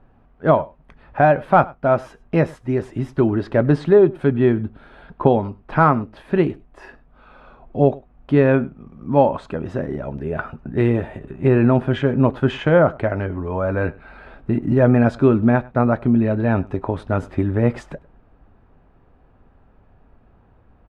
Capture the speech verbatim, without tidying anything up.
ja, här fattas S D:s historiska beslut förbjud kontantfritt. Och eh, vad ska vi säga om det? Är, är det någon försök, något försök här nu då? Eller, jag menar skuldmättnad, ackumulerad räntekostnadstillväxt.